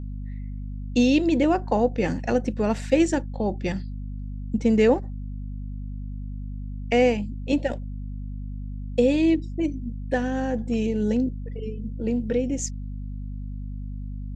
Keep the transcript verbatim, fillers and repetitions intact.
e me deu a cópia. Ela, tipo, ela fez a cópia, entendeu? É, então, é verdade, lembrei, lembrei desse